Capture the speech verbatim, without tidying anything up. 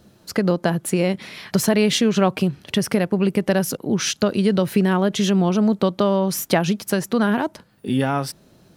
dotácie. To sa rieši už roky. V Českej republike teraz už to ide do finále, čiže môže mu toto sťažiť cestu na hrad? Ja